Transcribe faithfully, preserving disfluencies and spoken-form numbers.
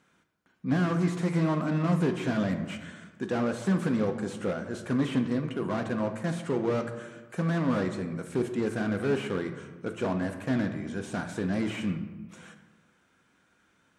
Now he's taking on another challenge. The Dallas Symphony Orchestra has commissioned him to write an orchestral work commemorating the fiftieth anniversary of John F. Kennedy's assassination.